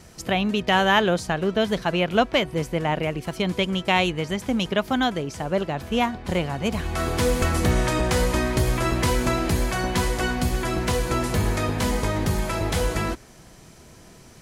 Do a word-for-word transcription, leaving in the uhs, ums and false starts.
Nuestra invitada, los saludos de Javier López desde la realización técnica y desde este micrófono de Isabel García Regadera.